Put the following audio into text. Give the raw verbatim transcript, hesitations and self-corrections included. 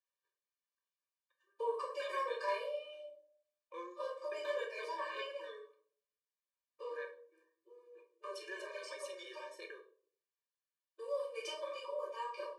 Tôi không thể ra được cái ừ. Tôi không biết ra được cái rất là hay nhá. Ừ. Tôi chỉ đơn giản là mày suy nghĩ là sẽ được. Đúng rồi, để cho công ty cũng của tao kiểu